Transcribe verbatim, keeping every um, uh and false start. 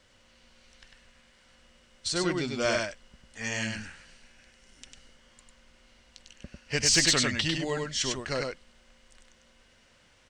So, so we did that and hit six on the keyboard, shortcut.